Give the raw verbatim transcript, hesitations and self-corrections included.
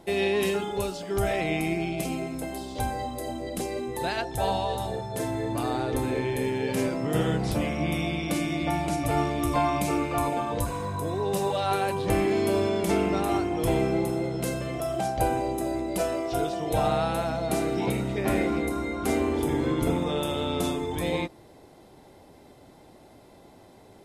It was grace that bought my liberty. Oh, I do not know just why he came to love me.